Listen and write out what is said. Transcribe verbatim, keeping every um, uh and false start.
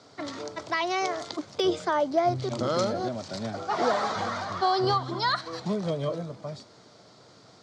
Matanya putih saja itu. Putih saja matanya. Iya. Nyonyoknya? Oh, nyonyoknya lepas.